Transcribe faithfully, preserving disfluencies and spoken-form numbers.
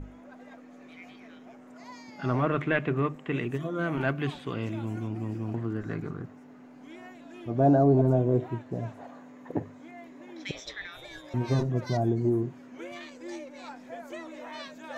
انا مرة طلعت جاوبت الاجابة من قبل السؤال، حافظ الاجابات. باين اوي ان انا غاشش يعني. مظبط مع اللي بيقول.